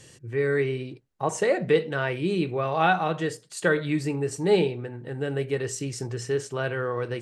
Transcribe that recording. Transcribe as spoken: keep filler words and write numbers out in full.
very, I'll say a bit naive. Well, I, I'll just start using this name, and, and then they get a cease and desist letter, or they